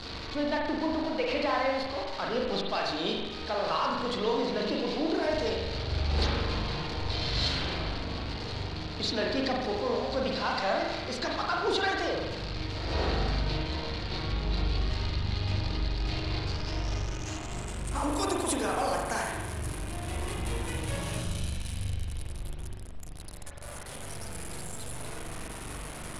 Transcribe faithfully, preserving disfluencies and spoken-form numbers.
तो इतना टुकुर टुकुर देखे जा रहे हैं उसको। अरे पुष्पा जी, कल रात कुछ लोग इस लड़की को ढूंढ रहे थे। इस लड़की का फोटो लोगों को दिखाकर इसका पता पूछ रहे थे। हमको तो कुछ गड़बड़ लगता है।